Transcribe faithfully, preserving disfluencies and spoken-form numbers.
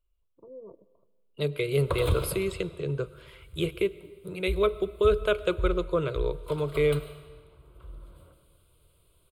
A mí me molesta. Ok, entiendo, sí, sí entiendo. Y es que, mira, igual pu- puedo estar de acuerdo con algo, como que